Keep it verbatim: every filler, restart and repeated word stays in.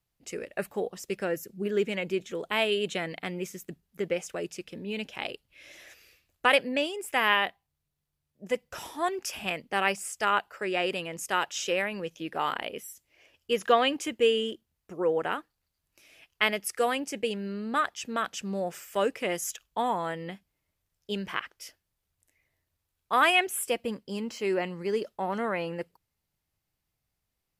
to it, of course, because we live in a digital age and, and this is the, the best way to communicate. But it means that the content that I start creating and start sharing with you guys is going to be broader, and it's going to be much, much more focused on impact. I am stepping into and really honoring the